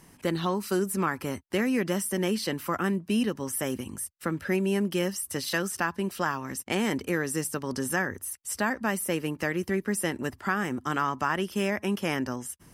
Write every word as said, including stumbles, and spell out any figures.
then Whole Foods Market. They're your destination for unbeatable savings. From premium gifts to show-stopping flowers and irresistible desserts. Start by saving thirty-three percent with Prime on all body care and candles.